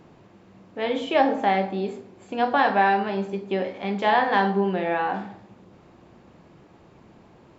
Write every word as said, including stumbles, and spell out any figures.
Registry of Societies Singapore Environment Institute and Jalan Labu Merah